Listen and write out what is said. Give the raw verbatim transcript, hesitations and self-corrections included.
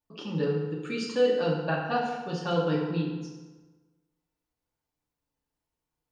Kingdom, the priesthood of Babeuf was held by queens.